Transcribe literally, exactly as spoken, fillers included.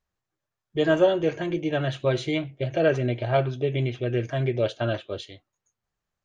به نظرم دلتنگ دیدنش باشی بهتر از اینه که هر روز ببینیش و دلتنگ داشتنش باشی.